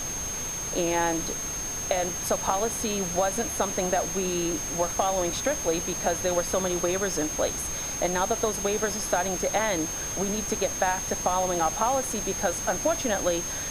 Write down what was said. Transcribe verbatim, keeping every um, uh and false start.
And And so policy wasn't something that we were following strictly because there were so many waivers in place. And now that those waivers are starting to end, we need to get back to following our policy because, unfortunately,